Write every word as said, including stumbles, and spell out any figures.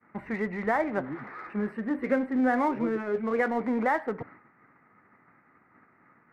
sujet du live, je me suis dit, c'est comme si maintenant je me, je me regarde dans une glace pour